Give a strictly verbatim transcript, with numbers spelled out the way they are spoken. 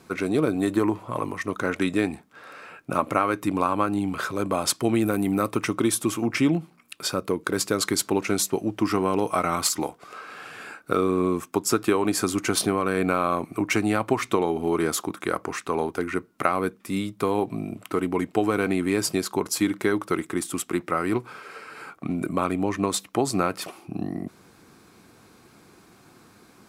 že nielen v nedeľu, ale možno každý deň. No a práve tým lámaním chleba a spomínaním na to, čo Kristus učil, sa to kresťanské spoločenstvo utužovalo a rástlo. V podstate oni sa zúčastňovali aj na učení apoštolov, hovoria skutky apoštolov, takže práve títo, ktorí boli poverení viesť neskôr cirkev, ktorých Kristus pripravil, mali možnosť poznať